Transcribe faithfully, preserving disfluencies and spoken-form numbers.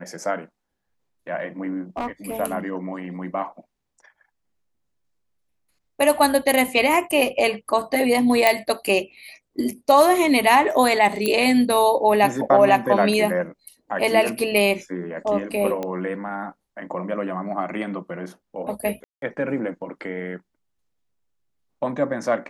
necesario. Ya es, muy, okay. es un salario muy, muy bajo. Pero cuando te refieres a que el costo de vida es muy alto, ¿qué? ¿Todo en general o el arriendo o la, o la comida? El alquiler. Aquí el alquiler. El, sí, aquí okay. el problema, en Colombia lo llamamos arriendo, pero es, ojo, okay. es, es terrible porque ponte a pensar que